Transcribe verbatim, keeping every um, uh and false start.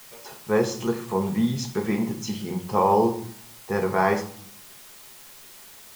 Westlich von Wies befindet sich im Tal der Weißensee.